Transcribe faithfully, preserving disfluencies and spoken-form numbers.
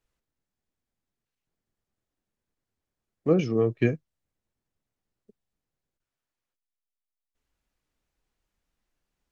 Ouais, je vois, ok.